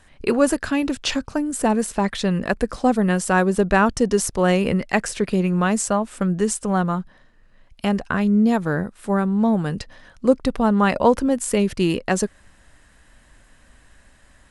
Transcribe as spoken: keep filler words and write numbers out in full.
It was a kind of chuckling satisfaction at the cleverness I was about to display in extricating myself from this dilemma, and I never for a moment looked upon my ultimate safety as a